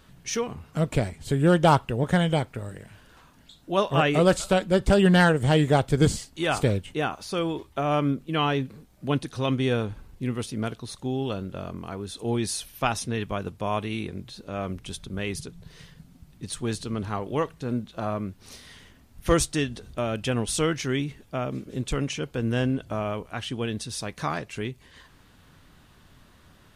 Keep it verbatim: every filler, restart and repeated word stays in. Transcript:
Sure. Okay, so you're a doctor. What kind of doctor are you? Well, or, I... Or let's start, let's tell your narrative how you got to this yeah, stage. Yeah, so, um, you know, I went to Columbia University Medical School, and um, I was always fascinated by the body and um, just amazed at its wisdom and how it worked. And um, first did uh, general surgery um, internship, and then uh, actually went into psychiatry.